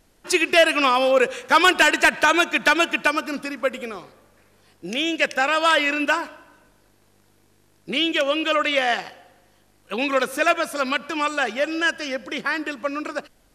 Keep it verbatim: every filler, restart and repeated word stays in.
அடிச்சுக்கிட்டே இருக்கணும். அவன் ஒரு கமெண்ட் அடிச்சா டமக்கு டமக்கு டமக்குன்னு திருப்பி அடிக்கணும். நீங்க தரவா இருந்தா நீங்க உங்களுடைய உங்களோட சிலபஸ்ல மட்டுமல்ல என்னத்தை எப்படி ஹேண்டில் பண்ணுன்றத